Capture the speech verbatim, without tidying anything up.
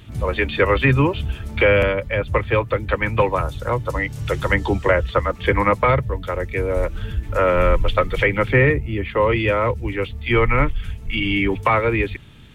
de l'Agència de Residus, que és per fer el tancament del vas, eh? el tancament complet. S'ha anat fent una part, però encara queda eh, bastanta feina a fer, i això ja ho gestiona i ho paga, diguéssim,